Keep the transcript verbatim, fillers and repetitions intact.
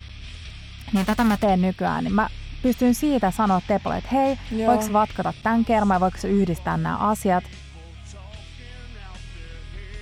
Niin tätä mä teen nykyään, niin mä pystyn siitä sanoa Tepolle, että hei, Joo. voiko sä vatkata tämän kerran, voiko sä yhdistää nämä asiat.